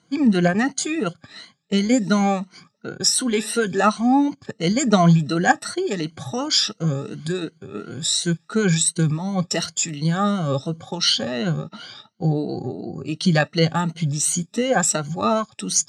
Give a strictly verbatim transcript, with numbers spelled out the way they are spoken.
de la nature. Elle est dans, euh, sous les feux de la rampe, elle est dans l'idolâtrie, elle est proche euh, de euh, ce que justement Tertullien euh, reprochait euh, au, et qu'il appelait impudicité, à savoir tout ce